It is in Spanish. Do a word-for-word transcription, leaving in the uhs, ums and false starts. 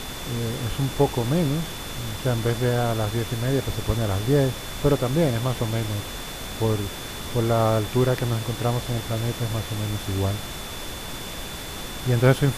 eh, es un poco menos, o sea, en vez de a las diez y media pues se pone a las diez, pero también es más o menos por, por la altura que nos encontramos en el planeta, es más o menos igual. Y entonces eso